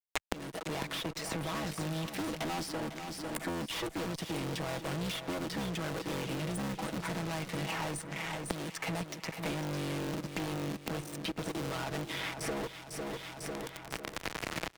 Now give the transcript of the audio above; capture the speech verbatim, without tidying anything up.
that we actually, to survive, we need food. And also, food should be able to be enjoyable, and you should be able to enjoy what you're eating. It is an important part of life, and it has, has it's connected to family and being with people that you love. And so, so, so, so